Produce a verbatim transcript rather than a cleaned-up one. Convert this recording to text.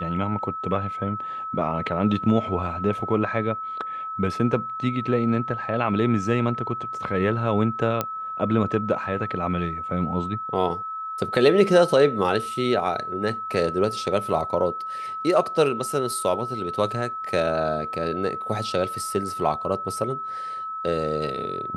يعني مهما كنت بقى فاهم، بقى كان عندي طموح واهداف وكل حاجه، بس انت بتيجي تلاقي ان انت الحياه العمليه مش زي ما انت كنت بتتخيلها وانت قبل ما تبدا حياتك العمليه، فاهم قصدي؟ اه. طب كلمني كده، طيب معلش، ع- انك دلوقتي شغال في العقارات، ايه اكتر مثلا الصعوبات اللي بتواجهك ك... كأنك واحد شغال في السيلز في العقارات مثلا؟ آه،